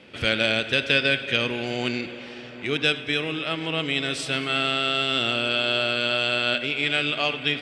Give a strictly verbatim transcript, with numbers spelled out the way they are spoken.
فلا تتذكرون يدبر الأمر من السماء إلى الأرض